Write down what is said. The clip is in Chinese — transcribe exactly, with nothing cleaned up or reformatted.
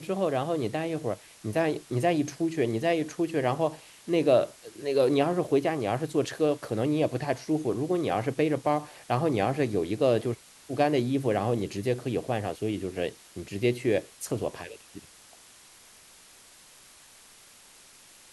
之后，然后你待一会儿，你再你再一出去，你再一出去，然后那个那个，你要是回家，你要是坐车，可能你也不太舒服。如果你要是背着包，然后你要是有一个就是不干的衣服，然后你直接可以换上，所以就是你直接去厕所排个队。